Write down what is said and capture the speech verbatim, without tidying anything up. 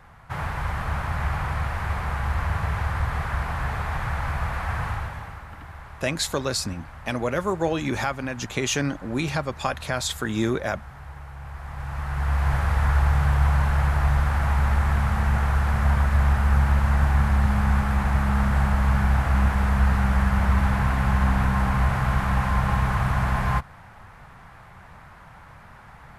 Thanks for listening. And whatever role you have in education, we have a podcast for you at